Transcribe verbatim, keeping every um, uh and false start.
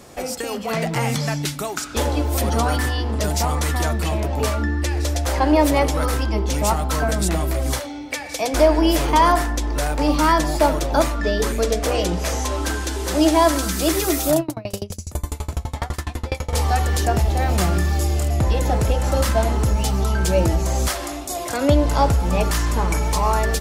Exchange items. Thank you for joining the Bangtan champion. Coming up next will be the drop tournament. And then we have we have some update for the race. We have video game race. And then we start the drop tournament. It's a Pixel Gun three D race. Coming up next time on